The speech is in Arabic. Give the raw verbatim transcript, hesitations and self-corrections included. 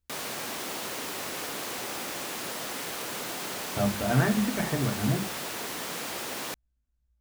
طب انا عندي فكره حلوه، انا ممكن